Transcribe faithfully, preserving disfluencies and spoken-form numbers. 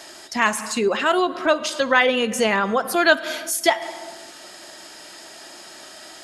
Task two, how to approach the writing exam. What sort of step